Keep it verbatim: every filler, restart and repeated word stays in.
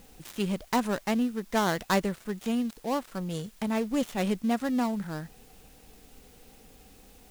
if she had ever any regard either for James or for me, and I wish I had never known her.